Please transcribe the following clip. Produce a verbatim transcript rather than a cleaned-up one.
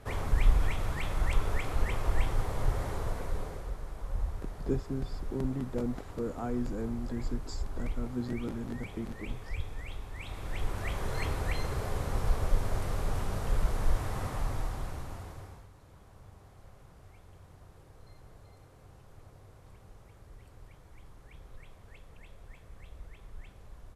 This is only done for eyes and digits that are visible in the paintings.